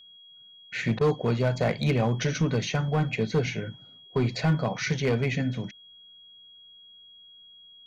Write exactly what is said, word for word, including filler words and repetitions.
许多国家在医疗支出的相关决策时会参考世界卫生组织。